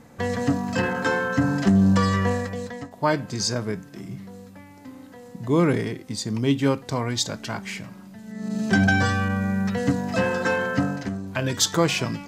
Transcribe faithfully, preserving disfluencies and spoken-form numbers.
Quite deservedly, Gorée is a major tourist attraction. An excursion